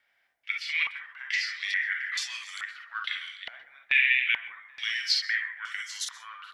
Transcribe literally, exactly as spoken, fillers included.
That's one thing I'm sure we take at the club that I used to work at back in the day, back when Lance and me were working at those clubs.